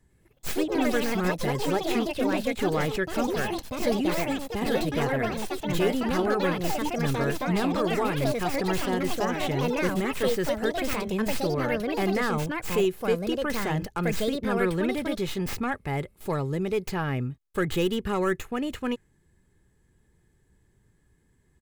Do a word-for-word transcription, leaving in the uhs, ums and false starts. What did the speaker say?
Sleep Number Smart Beds let you individualize your comfort, so you sleep better together. J D Power ranks Sleep Number number one in customer satisfaction with mattresses purchased in-store. And now, save fifty percent on the Sleep Number Limited Edition Smart Bed for a limited time. For J D Power twenty twenty...